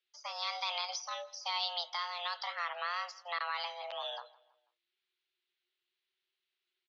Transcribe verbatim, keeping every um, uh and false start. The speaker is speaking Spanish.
La señal de Nelson se ha imitado en otras armadas navales del mundo.